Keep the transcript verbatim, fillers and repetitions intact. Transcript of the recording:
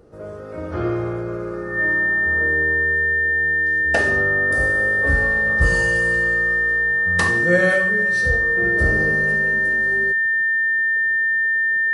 There is a